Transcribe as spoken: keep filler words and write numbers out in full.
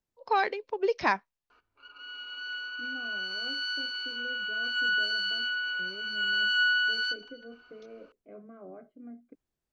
concordo em publicar. Nossa, que legal, que ideia bacana, né? Eu sei que você é uma ótima